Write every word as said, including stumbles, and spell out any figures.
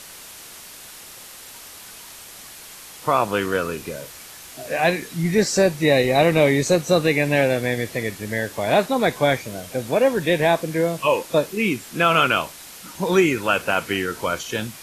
Probably really good. I, you just said, yeah, yeah, I don't know, you said something in there that made me think of Jamiroquai. That's not my question, though, because whatever did happen to him... Oh, but please. No, no, no. Please let that be your question.